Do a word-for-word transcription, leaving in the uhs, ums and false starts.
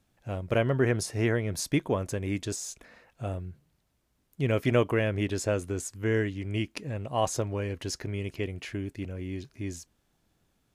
Um, but I remember him hearing him speak once, and he just, um, you know, if you know Graham, he just has this very unique and awesome way of just communicating truth. You know, he's he's